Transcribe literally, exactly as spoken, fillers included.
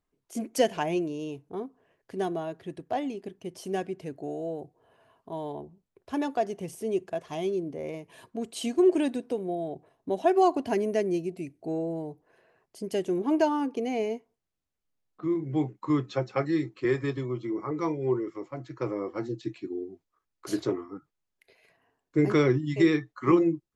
진짜 다행히 어 그나마 그래도 빨리 그렇게 진압이 되고 어 파면까지 됐으니까 다행인데 뭐 지금 그래도 또 뭐 뭐 활보하고 다닌다는 얘기도 있고 진짜 좀 황당하긴 해. 그 뭐 그 자 자기 개 데리고 지금 한강공원에서 산책하다가 사진 찍히고 그랬잖아. 그러니까 아이고 개 이게 음. 그런